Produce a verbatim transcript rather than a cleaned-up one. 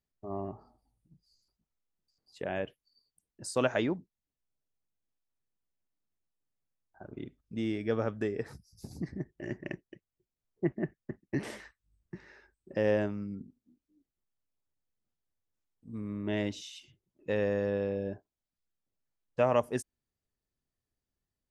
اه مش عارف. الصالح ايوب. حبيبي دي اجابه هبديه. أم، ماشي. أه... تعرف اسم